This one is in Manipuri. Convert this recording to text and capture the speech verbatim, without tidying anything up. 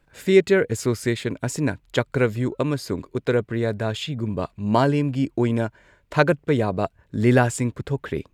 ꯊꯤꯌꯦꯇꯔ ꯑꯦꯁꯣꯁꯤꯌꯦꯁꯟ ꯑꯁꯤꯅ ꯆꯀ꯭ꯔꯚ꯭ꯌꯨꯍ ꯑꯃꯁꯨꯡ ꯎꯠꯇꯔꯄ꯭ꯔꯤꯌꯥꯗꯥꯁꯤꯒꯨꯝꯕ ꯃꯥꯂꯦꯝꯒꯤ ꯑꯣꯏꯅ ꯊꯥꯒꯠꯄ ꯌꯥꯕ ꯂꯤꯂꯥꯁꯤꯡ ꯄꯨꯊꯣꯛꯈ꯭ꯔꯦ꯫